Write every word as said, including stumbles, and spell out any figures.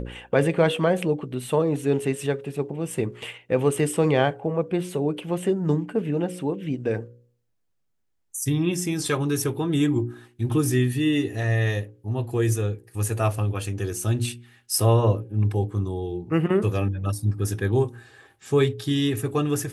Mas o que eu acho mais louco dos sonhos, eu não sei se já aconteceu com você, é você sonhar com uma pessoa que você nunca viu na sua vida. Sim, sim, isso já aconteceu comigo. Inclusive, é, uma coisa que você estava falando que eu achei interessante, só um pouco no Uhum, tocando no assunto que você pegou, foi que foi quando você